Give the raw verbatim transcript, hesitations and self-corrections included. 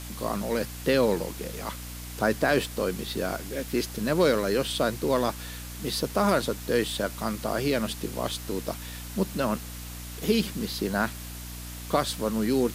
kukaan ole teologeja tai täystoimisia kristittyjä. Ne voi olla jossain tuolla missä tahansa töissä ja kantaa hienosti vastuuta, mutta ne on ihmisinä kasvanut juuri